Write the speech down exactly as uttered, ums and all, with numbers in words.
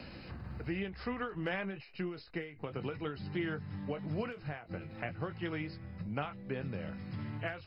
The intruder managed to escape, but the Littlers fear what would have happened had Hercules not been there. As